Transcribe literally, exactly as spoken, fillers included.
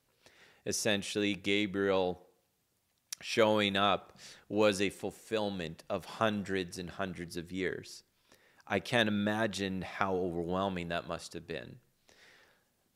Essentially, Gabriel showing up was a fulfillment of hundreds and hundreds of years. I can't imagine how overwhelming that must have been.